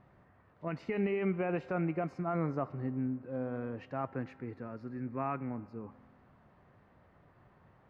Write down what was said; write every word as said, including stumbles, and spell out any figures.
Und hier neben werde ich dann die ganzen anderen Sachen hin äh, stapeln später, also den Wagen und so.